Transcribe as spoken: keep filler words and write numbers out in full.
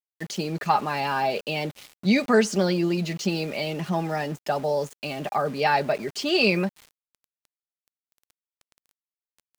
team caught my eye. And you personally, you lead your team in home runs, doubles, and R B I, but your team